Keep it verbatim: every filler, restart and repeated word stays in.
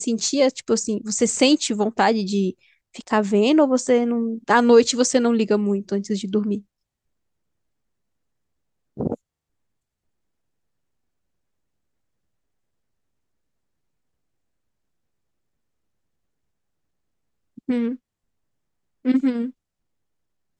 sentia, tipo assim, você sente vontade de ficar vendo ou você não, à noite você não liga muito antes de dormir? Hum, uhum.